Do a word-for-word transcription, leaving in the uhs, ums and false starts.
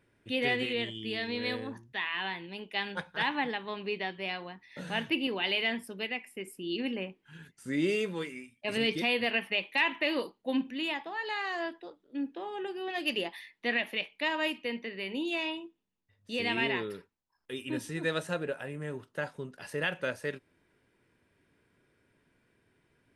Que era divertido, a mí Entretenido, me eh. gustaban, me encantaban las bombitas de agua. Aparte que igual eran súper accesibles. Sí, pues, y- y si que- Aprovecháis de refrescarte, cumplía toda la, to- todo lo que uno quería. Te refrescaba y te entretenía y era sí, barato. pues. Y, y no sé si te pasa, pero a mí me gusta jun- hacer harta, hacer